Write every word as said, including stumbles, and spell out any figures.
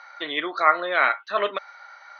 อย่างนี้ทุกครั้งเลยอ่ะถ้ารถ